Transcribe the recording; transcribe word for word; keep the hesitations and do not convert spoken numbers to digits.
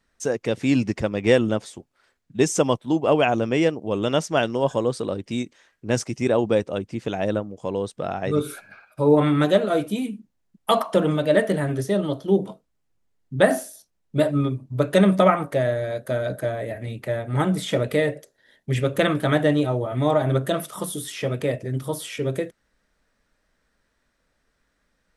كفيلد كمجال نفسه لسه مطلوب قوي عالميا، ولا انا اسمع ان هو خلاص الاي تي ناس كتير قوي بقت اي تي في العالم وخلاص بقى عادي؟ بص، هو مجال الاي تي اكتر المجالات الهندسيه المطلوبه، بس ب... م- بتكلم طبعا ك... ك... ك يعني كمهندس شبكات، مش بتكلم كمدني او عماره. انا بتكلم في تخصص الشبكات، لان تخصص الشبكات